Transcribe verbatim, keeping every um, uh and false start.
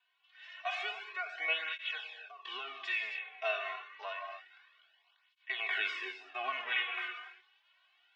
I feel like that's mainly just uploading, um, like, increases. I wouldn't really increase